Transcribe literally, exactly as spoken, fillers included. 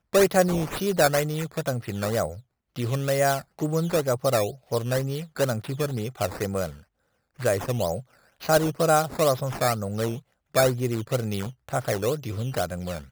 पैठानि थि दानायनि फोथांफिननायाव दिहुननाया गुबुन जायगाफोराव हरनायनि गोनांथिफोरनि फारसेमोन, जाय समाव साड़िफोरा सरासनस्रा नङै बायगिरिफोरनि थाखायल' दिहुनजादोंमोन।